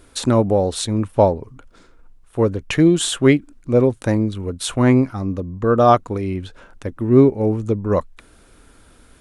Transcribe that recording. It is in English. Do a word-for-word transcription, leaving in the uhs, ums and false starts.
snowball soon followed, for the two sweet little things would swing on the burdock leaves that grew over the brook.